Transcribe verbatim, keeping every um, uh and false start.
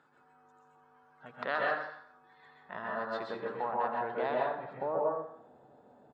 like that, and let's use it before and after again, before